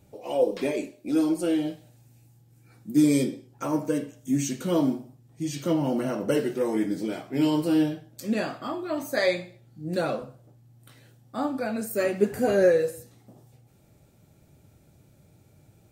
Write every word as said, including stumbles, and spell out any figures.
all day, you know what I'm saying? Then I don't think you should come, he should come home and have a baby thrown in his lap. You know what I'm saying? Now, I'm going to say no. I'm going to say because